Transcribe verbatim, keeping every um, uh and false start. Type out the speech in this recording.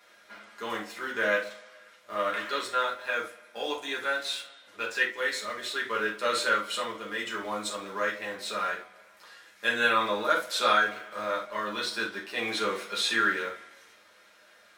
going through that. Uh, it does not have all of the events that take place, obviously, but it does have some of the major ones on the right-hand side. And then on the left side uh, are listed the kings of Assyria.